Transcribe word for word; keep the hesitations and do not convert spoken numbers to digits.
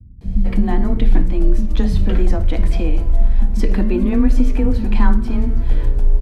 I can learn all different things just for these objects here. So it could be numeracy skills for counting,